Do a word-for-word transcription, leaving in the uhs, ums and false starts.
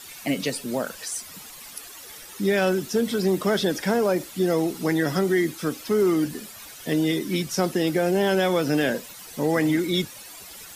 and it just works? Yeah, it's an interesting question. It's kind of like, you know, when you're hungry for food and you eat something, you go, nah, that wasn't it. Or when you eat